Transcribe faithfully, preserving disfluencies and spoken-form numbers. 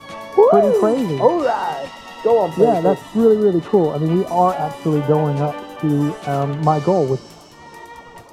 Woo! Pretty crazy. All right. Go on, please. Yeah, that's really, really cool. I mean, we are actually going up to um, my goal, which